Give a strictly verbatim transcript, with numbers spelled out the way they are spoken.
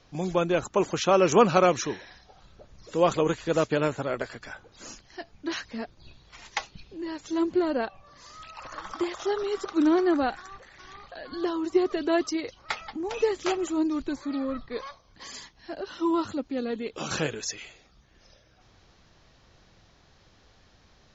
مونږ باندې خپل خوشاله ژوند حرام شو. ته واخله ورکه که دا پیاله ته راډکه که راکه. د اسلام پلاره د اسلام هېڅ ګناه نه وه. لا ورزیاته دا چې مونږ د اسلام ژوند ورته سور ورکړه. واخله پیاله دې. خیر اوسې.